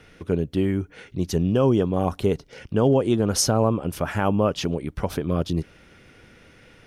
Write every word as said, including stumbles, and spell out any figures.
you're going to do. You need to know your market, know what you're going to sell them and for how much and what your profit margin is.